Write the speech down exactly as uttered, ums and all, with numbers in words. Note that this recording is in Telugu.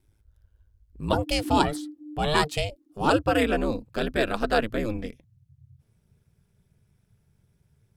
మంకీ ఫాల్స్ పొల్లాచి, వాల్పరైలను కలిపే రహదారిపై ఉంది.